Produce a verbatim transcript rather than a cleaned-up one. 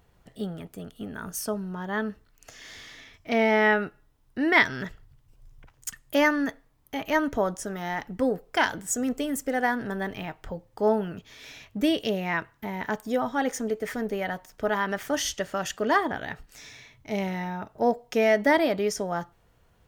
ingenting innan sommaren. Eh, men en, en podd som är bokad, som inte är inspelad än, men den är på gång. Det är eh, att jag har liksom lite funderat på det här med första förskollärare. Eh, och eh, där är det ju så att